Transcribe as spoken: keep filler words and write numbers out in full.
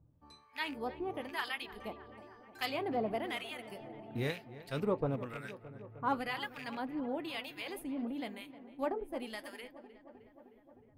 நான் இங்க ஒத்தையா கிடந்து அலாடிட்டு இருக்கேன். கல்யாண வேலை வேற நிறைய இருக்கு. ஏ சந்துரு அப்பா என்ன பண்றாரு? அவரால பண்ண மாதிரி ஓடி ஆடி வேலை செய்ய முடியலன்னு உடம்பு சரியில்லாதவரு.